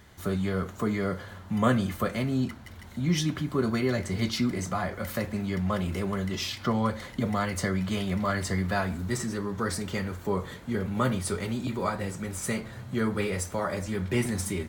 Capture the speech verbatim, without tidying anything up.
for your for your money, for any. Usually people, the way they like to hit you is by affecting your money. They want to destroy your monetary gain, your monetary value. This is a reversing candle for your money. So any evil eye that has been sent your way as far as your business is,